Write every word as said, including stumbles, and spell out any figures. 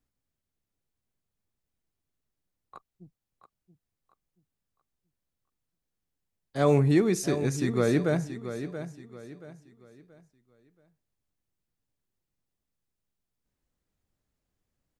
É um rio esse, esse Iguaíba? É?